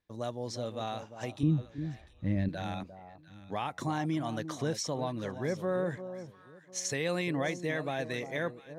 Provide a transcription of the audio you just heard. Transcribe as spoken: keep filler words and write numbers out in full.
levels of uh, hiking and uh, rock climbing on the cliffs along the river, sailing right there by the airport.